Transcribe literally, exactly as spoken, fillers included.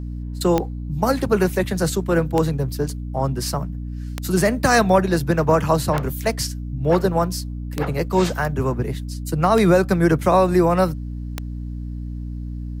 So multiple reflections are superimposing themselves on the sound. So this entire module has been about how sound reflects more than once, creating echoes and reverberations. So now we welcome you to probably one of